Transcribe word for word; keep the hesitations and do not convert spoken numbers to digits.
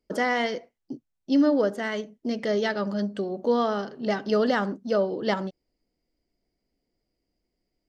我在，因为我在那个亚岗昆读过两有两有两年。